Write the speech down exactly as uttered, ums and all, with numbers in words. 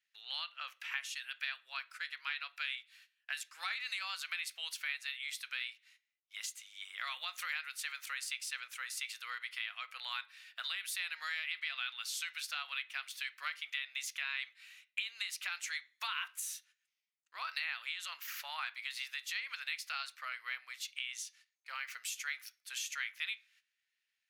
lot of passion about why cricket may not be as great in the eyes of many sports fans as it used to be yesteryear. All right, one three hundred seven three six seven three six is the Ruby Kia open line. And Liam Santamaria, N B L analyst, superstar when it comes to breaking down this game in this country. But right now, he is on fire because he's the G M of the Next Stars program, which is going from strength to strength. Any